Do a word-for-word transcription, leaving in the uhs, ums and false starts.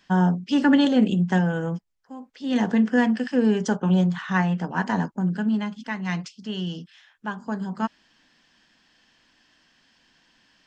เอ่อพี่ก็ไม่ได้เรียนอินเตอร์พวกพี่และเพื่อนๆก็คือจบโรงเรียนไทยแต่ว่าแต่ละคนก็มีหน้าที่การงานที่ดีบางคนเขาก็